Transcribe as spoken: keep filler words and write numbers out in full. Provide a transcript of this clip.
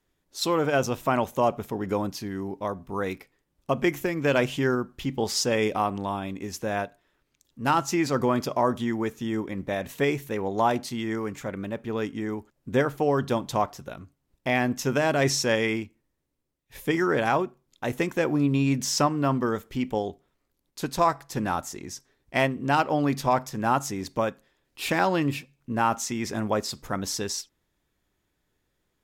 Sort of as a final thought before we go into our break, a big thing that I hear people say online is that Nazis are going to argue with you in bad faith. They will lie to you and try to manipulate you. Therefore, don't talk to them. And to that I say, figure it out. I think that we need some number of people to talk to Nazis. And not only talk to Nazis, but challenge Nazis and white supremacists